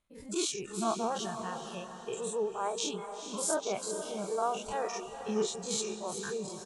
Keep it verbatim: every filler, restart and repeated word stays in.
If the district was not large enough to have a king, it was ruled by a chief, and the subjects would assume a large territory in which the district was included.